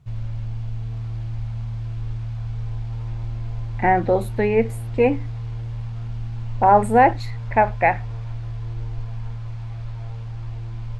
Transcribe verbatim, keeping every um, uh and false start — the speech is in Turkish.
Yani Dostoyevski, Balzac, Kafka.